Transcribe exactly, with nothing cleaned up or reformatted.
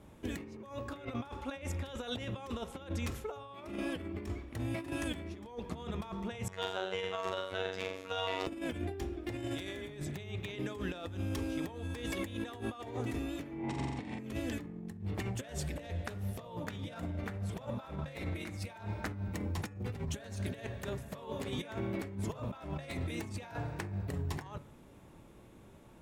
She won't come to my place cause I live on the thirteenth floor. She won't come to my place cause I live on the thirteenth floor. Yes, I can't get no lovin'. She won't visit me no more. Triskaidekaphobia is what my baby's got. Triskaidekaphobia is what my baby's got.